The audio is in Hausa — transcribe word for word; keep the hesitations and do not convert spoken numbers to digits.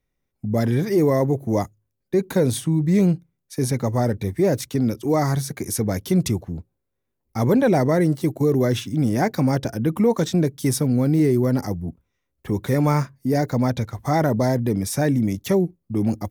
Ba da daɗewa ba kuwa, dukkan su biyun sai suka fara tafiya cikin natsuwa har suka isa bakin teku. Abin da labarin ke koyarwa shi ne ya kamata a duk lokacin da kake son wani ya yi wani abu, to kai ma ya kamata ka fara bayar da misali mai kyau domin a